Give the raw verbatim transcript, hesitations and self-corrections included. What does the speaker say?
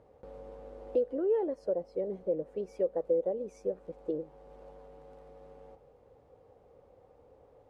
Incluía las oraciones del oficio catedralicio festivo.